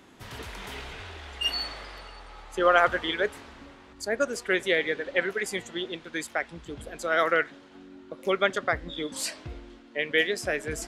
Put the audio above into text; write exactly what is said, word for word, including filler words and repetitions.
See what I have to deal with? So I got this crazy idea that everybody seems to be into these packing cubes, and so I ordered a whole bunch of packing cubes in various sizes